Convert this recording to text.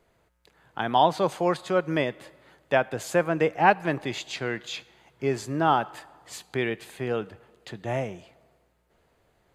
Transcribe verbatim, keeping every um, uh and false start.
I am also forced to admit that the Seventh-day Adventist Church is not Spirit-filled today.